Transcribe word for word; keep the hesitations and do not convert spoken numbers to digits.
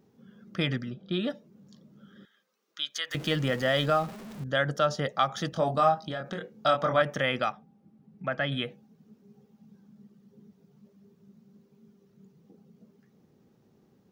फीडबली, ठीक है। पीछे धकेल दिया जाएगा, दृढ़ता से आकर्षित होगा या फिर अप्रवाहित रहेगा, बताइए।